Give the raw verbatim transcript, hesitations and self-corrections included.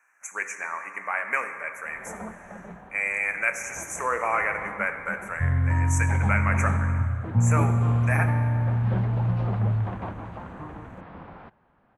He's rich now. He can buy a million bed frames. And that's just the story of how I got a new bed and bed frame. And it's sitting in the bed of my truck. So that